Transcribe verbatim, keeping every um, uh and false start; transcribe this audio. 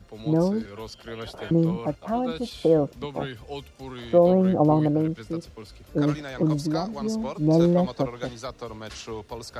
pomocy rozkrywać ten tor, a dać dobry odpór i dobry bój reprezentacji polskiej. Karolina Jankowska, OneSport, promotor, organizator meczu Polska